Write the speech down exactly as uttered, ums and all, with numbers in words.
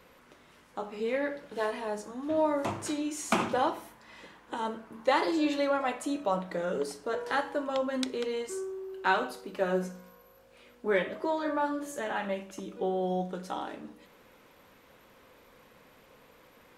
Up here, that has more tea stuff. Um, that is usually where my teapot goes, but at the moment it is out because we're in the colder months and I make tea all the time.